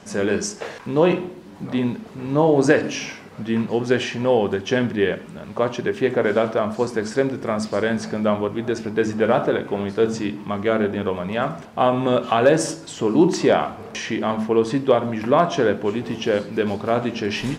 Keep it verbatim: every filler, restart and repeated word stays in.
Înțeles. Noi din nouăzeci, din optzeci și nouă decembrie încoace, de fiecare dată am fost extrem de transparenți când am vorbit despre dezideratele comunității maghiare din România. Am ales soluția și am folosit doar mijloacele politice democratice și